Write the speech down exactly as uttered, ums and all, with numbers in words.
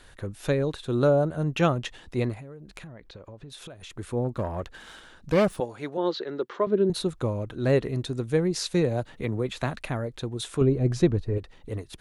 Jacob failed to learn and judge the inherent character of his flesh before God. Therefore he was, in the providence of God, led into the very sphere in which that character was fully exhibited in its